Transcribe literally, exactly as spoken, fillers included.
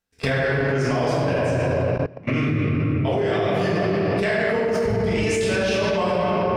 Kerkerkumpels Mausplätze. Mm. Oh ja, kerkerkumpels punkt de slash shop machen.